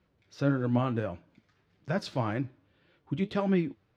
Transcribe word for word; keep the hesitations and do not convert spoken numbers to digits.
Senator Mondale, that's fine. Would you tell me